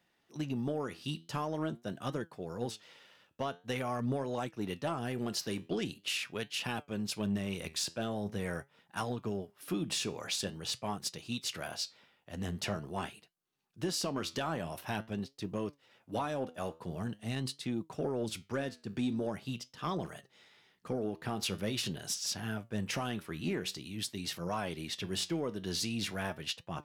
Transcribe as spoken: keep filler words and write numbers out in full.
more heat tolerant than other corals, but they are more likely to die once they bleach, which happens when they expel their algal food source in response to heat stress and then turn white. This summer's die-off happened to both wild elkhorn and to corals bred to be more heat tolerant. Coral conservationists have been trying for years to use these varieties to restore the disease-ravaged population.